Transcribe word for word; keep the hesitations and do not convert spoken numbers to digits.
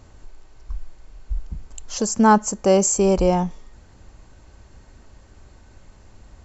шестнадцатая серия